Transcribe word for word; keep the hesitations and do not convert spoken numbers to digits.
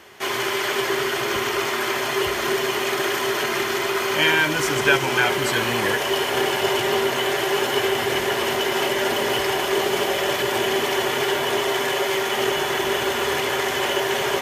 And this is definitely not precision work.